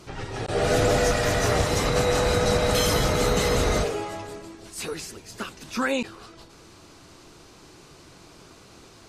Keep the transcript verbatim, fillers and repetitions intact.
Seriously, stop the train!